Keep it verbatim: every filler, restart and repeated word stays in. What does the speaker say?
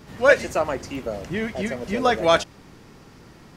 What? It's on my TiVo. You you you like watching?